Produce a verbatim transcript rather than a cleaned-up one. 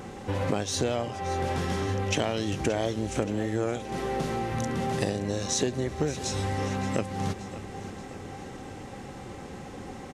myself, Charlie Dryden from New York, and uh, Sidney Prince of